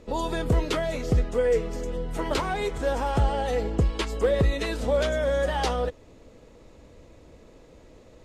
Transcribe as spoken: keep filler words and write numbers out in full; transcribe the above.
Moving from grace to grace, from height to high, spreading his word out.